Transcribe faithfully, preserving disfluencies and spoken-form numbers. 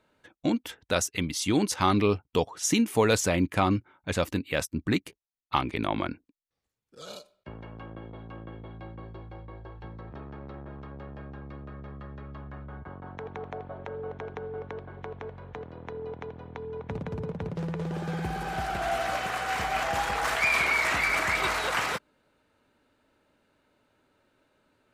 und dass Emissionshandel doch sinnvoller sein kann als auf den ersten Blick angenommen.